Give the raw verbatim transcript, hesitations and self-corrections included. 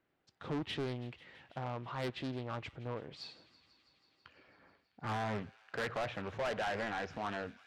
coaching um, high-achieving entrepreneurs? Uh, great question. Before I dive in, I just want to